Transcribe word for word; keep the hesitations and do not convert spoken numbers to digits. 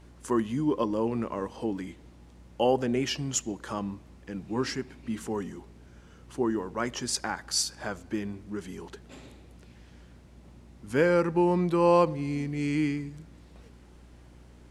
For you alone are holy. All the nations will come and worship before you, for your righteous acts have been revealed. Verbum Domini.